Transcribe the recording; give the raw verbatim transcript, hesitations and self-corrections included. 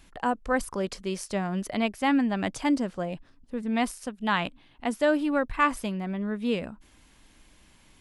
up briskly to these stones and examined them attentively through the mists of night, as though he were passing them in review.